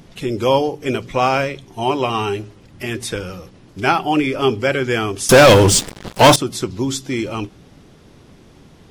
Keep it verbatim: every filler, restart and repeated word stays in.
can go and apply online and to not only um, better themselves, also to boost the um,